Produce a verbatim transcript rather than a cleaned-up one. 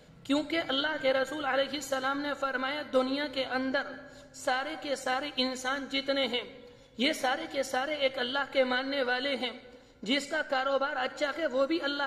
क्योंकि अल्लाह के रसूल अलैहिस्सलाम ने फरमाया दुनिया के अंदर सारे के सारे इंसान जितने हैं ये सारे के सारे एक अल्लाह के मानने वाले हैं। जिसका कारोबार अच्छा है वो भी अल्लाह